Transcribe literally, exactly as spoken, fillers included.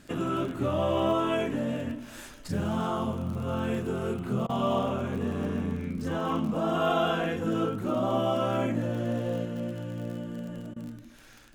The garden, down by the garden, down by the garden.